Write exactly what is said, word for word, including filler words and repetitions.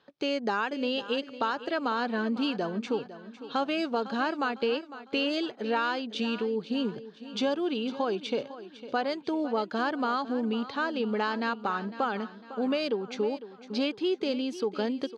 તે દાળને એક પાત્રમાં રાંધી દઉં છું. હવે વઘાર માટે તેલ, રાઈ, જીરું, હિંગ જરૂરી હોય છે, પરંતુ વઘારમાં હું મીઠા લીમડાના પાન પણ ઉમેરું છું, જેથી તેની સુગંધ